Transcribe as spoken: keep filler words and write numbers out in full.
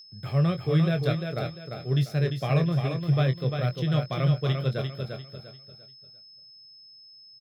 ଢଣ କୋଇଲା ଯାତ୍ରା ଓଡ଼ିଶାରେ ପାଳନ ହେଉଥିବା ଏକ ପ୍ରାଚୀନ ପାରମ୍ପରିକ ଯାତ୍ରା।